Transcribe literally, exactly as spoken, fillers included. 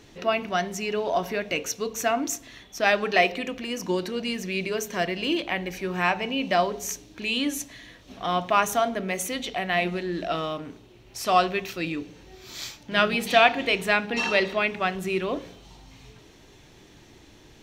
zero point one zero of your textbook sums. So I would like you to please go through these videos thoroughly, and if you have any doubts, please uh, pass on the message and I will um, solve it for you. Now we start with example twelve point one zero.